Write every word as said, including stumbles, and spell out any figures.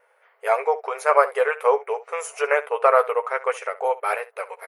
양국 군사관계를 더욱 높은 수준에 도달하도록 할 것이라고 말했다고